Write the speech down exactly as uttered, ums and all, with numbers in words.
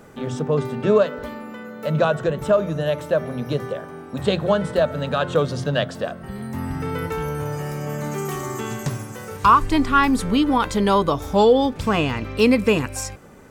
You're supposed to do it, and God's going to tell you the next step when you get there. We take one step, and then God shows us the next step. Oftentimes, we want to know the whole plan in advance.